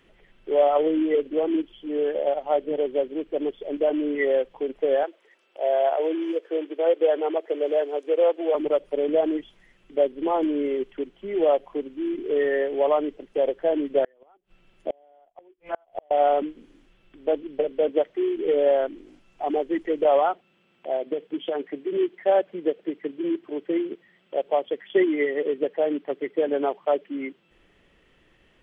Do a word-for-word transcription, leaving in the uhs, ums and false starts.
وأوي دوامش هاجر زازروت مش عندني كنتيا أوي في البداية برنامج اللي أنا هجرب وأمرت فريلانش بزماني تركي وكردي ولاني تركاني دايوان بزقي أمازيت داوا دستشان كردني كاتي دستي كردني بروتي باشك شيء إذا كان تكتيل لنا وخاكي